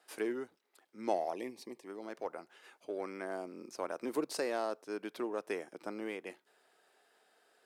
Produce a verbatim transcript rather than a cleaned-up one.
fru Malin, som inte vill vara med i podden, hon eh, sa det att nu får du inte säga att du tror att det är, utan nu är det.